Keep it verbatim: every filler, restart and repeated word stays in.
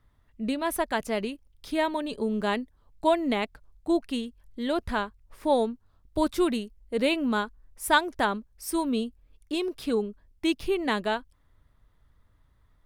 Dimasa Kachari, Khiamniungan, Konyak, cookie, Lotha, foam, Pochury, Rengma, Sangtam, Sumi, Yimkhiung, Tikhir Naga